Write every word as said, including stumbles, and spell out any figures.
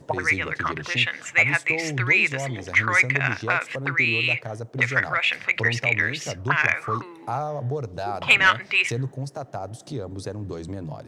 regular competitions. They had these three, this little troika of three different Russian figure skaters uh, who came out in D C